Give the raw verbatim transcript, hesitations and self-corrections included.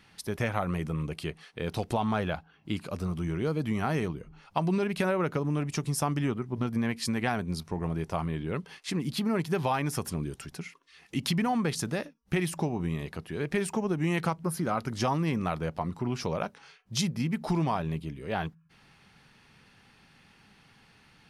işte Tehran Meydanı'ndaki e, toplanmayla ilk adını duyuruyor ve dünyaya yayılıyor. Ama bunları bir kenara bırakalım. Bunları birçok insan biliyordur. Bunları dinlemek için de gelmediniz bu programa diye tahmin ediyorum. Şimdi iki bin on ikide Vine'ı satın alıyor Twitter. iki bin on beşte de Periscope'u bünyeye katıyor. Ve Periscope'u da bünyeye katmasıyla artık canlı yayınlarda yapan bir kuruluş olarak ciddi bir kurum haline geliyor. Yani